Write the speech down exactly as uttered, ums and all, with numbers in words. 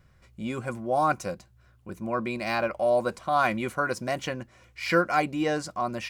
you have wanted, with more being added all the time. You've heard us mention shirt ideas on the